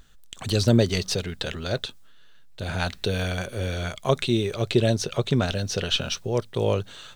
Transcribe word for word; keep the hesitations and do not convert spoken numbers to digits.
hogy ez nem egy egyszerű terület, tehát aki, aki, rendszer, aki már rendszeresen sportol,